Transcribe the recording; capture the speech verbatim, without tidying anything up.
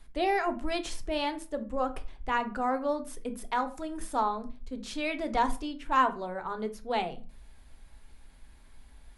There a bridge spans the brook that gargles its elfling song to cheer the dusty traveler on its way.